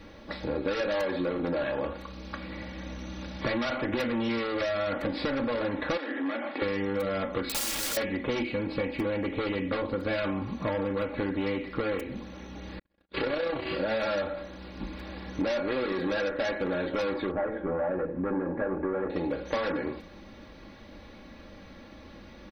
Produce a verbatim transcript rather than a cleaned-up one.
Uh, they had always lived in Iowa. They must have given you uh, considerable encouragement to uh, pursue education, since you indicated both of them only went through the eighth grade. Well, uh, not really. As a matter of fact, when I was going through high school, I didn't intend to do anything but farming.